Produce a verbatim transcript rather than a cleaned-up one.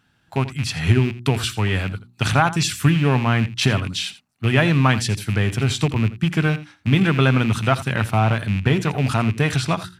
kort iets heel tofs voor je hebben. De gratis Free Your Mind Challenge. Wil jij je mindset verbeteren, stoppen met piekeren, minder belemmerende gedachten ervaren en beter omgaan met tegenslag?